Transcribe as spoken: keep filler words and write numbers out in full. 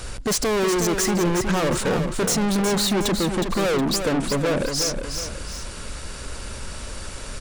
The story is exceedingly powerful, but seems more suitable for prose than for verse.